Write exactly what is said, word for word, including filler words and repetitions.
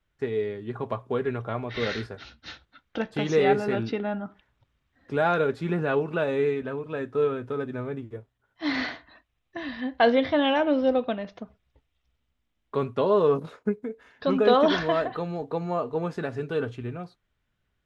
ese viejo pascuero y nos cagamos todo de risa. Chile Rascacielos es los el, chilenos. claro, Chile es la burla de, la burla de todo, de toda Latinoamérica. ¿Así en general o solo con esto? Con todo. Con ¿Nunca viste todo. cómo, va- cómo, cómo, cómo es el acento de los chilenos?